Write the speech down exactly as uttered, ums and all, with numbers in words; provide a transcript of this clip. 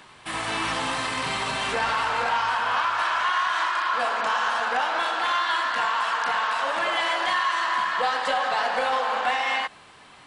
Roma, Roma, Roma, Roma, Roma, Roma, Roma, Roma,